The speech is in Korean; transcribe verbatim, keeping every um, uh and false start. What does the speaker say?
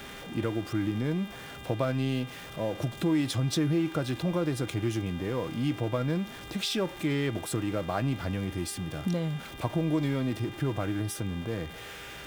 이라고 불리는 법안이 어, 국토위 전체 회의까지 통과돼서 계류 중인데요. 이 법안은 택시업계의 목소리가 많이 반영이 돼 있습니다. 네. 박홍근 의원이 대표 발의를 했었는데